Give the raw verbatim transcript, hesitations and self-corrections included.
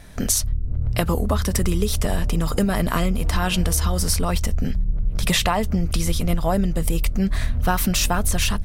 Er beobachtete die Lichter, die noch immer in allen Etagen des Hauses leuchteten. Die Gestalten, die sich in den Räumen bewegten, warfen schwarze Schatten